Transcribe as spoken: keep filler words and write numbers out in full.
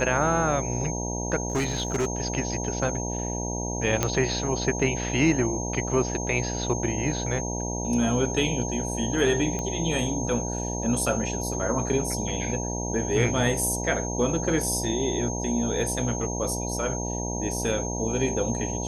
pra muita coisa escrota, esquisita, sabe? É, não sei se você tem filho, o que que você pensa sobre isso, né? Não, eu tenho, eu tenho filho, ele é bem pequenininho ainda, então ele não sabe mexer no celular, é uma criancinha ainda, bebê, Hum. mas, cara, quando crescer, eu tenho, essa é a minha preocupação, sabe? Dessa podridão que a gente